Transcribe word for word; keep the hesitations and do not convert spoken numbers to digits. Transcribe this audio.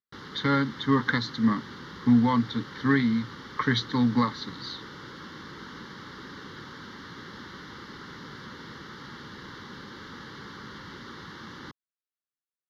turned to a customer who wanted three crystal glasses.